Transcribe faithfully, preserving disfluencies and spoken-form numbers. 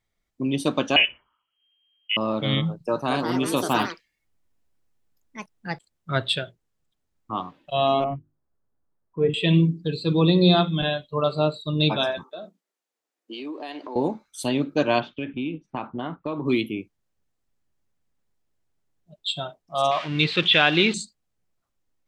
उन्नीस सौ पचास और चौथा है उन्नीस सौ साठ। अच्छा हाँ, क्वेश्चन फिर से बोलेंगे आप? मैं थोड़ा सा सुन नहीं पाया था। यूएनओ संयुक्त राष्ट्र की स्थापना कब हुई थी? अच्छा, उन्नीस सौ चालीस,